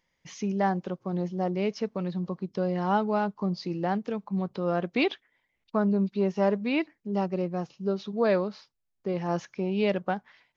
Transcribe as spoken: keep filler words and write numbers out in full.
cilantro, pones la leche, pones un poquito de agua con cilantro, como todo a hervir. Cuando empiece a hervir, le agregas los huevos, dejas que hierva